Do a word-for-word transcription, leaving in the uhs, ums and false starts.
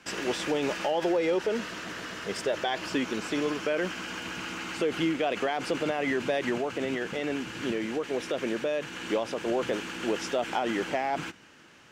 We'll swing all the way open. You step back so you can see a little bit better. So if you got to grab something out of your bed, you're working in your in and you know you're working with stuff in your bed. You also have to work in, with stuff out of your cab.